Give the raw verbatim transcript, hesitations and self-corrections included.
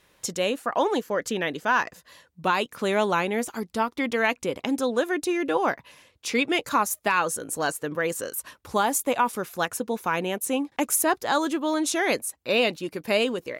Today, for only fourteen ninety-five. Byte Clear aligners are doctor-directed and delivered to your door. Treatment costs thousands less than braces. Plus, they offer flexible financing, accept eligible insurance, and you can pay with your